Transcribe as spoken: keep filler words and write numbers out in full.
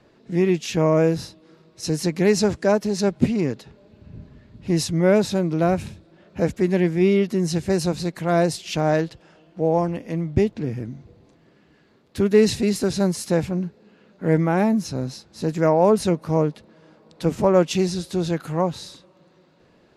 we rejoice that the grace of God has appeared. His mercy and love have been revealed in the face of the Christ child born in Bethlehem. Today's feast of Saint Stephen reminds us that we are also called to follow Jesus to the cross.